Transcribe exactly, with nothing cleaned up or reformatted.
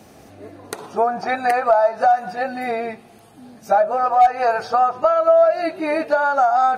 শুনছিলে ভাই জানছিলি সাইফুল ভাইয়ের সস্তা লই কি টানা